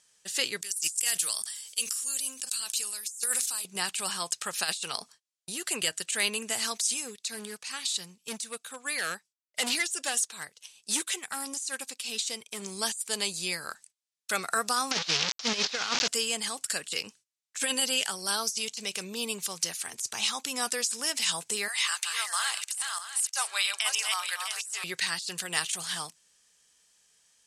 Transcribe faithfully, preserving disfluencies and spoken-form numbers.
to fit your busy schedule, including the popular Certified Natural Health Professional. You can get the training that helps you turn your passion into a career. And here's the best part. You can earn the certification in less than a year. From herbology to naturopathy and health coaching, Trinity allows you to make a meaningful difference by helping others live healthier, happier lives. Don't wait any longer to pursue your passion for natural health.